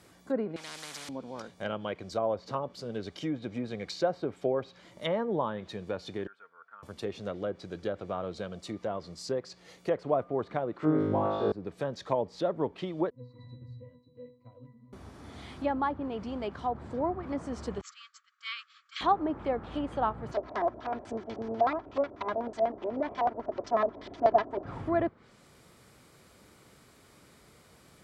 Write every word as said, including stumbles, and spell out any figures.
Good evening, I'm Nadine Woodward. And I'm Mike Gonzalez. Thompson is accused of using excessive force and lying to investigators over a confrontation that led to the death of Otto Zem in two thousand six. K X L Y four's Kylie Cruz watched as the defense called several key witnesses to the stand today. Kylie? Yeah, Mike and Nadine, they called four witnesses to the stand today to help make their case that Officer Thompson did not hit Otto Zem in the head with a baton. So that's a critical